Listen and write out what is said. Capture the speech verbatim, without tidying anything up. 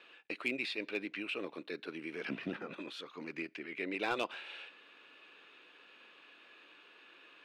e quindi sempre di più sono contento di vivere a Milano, non so come dirti, perché Milano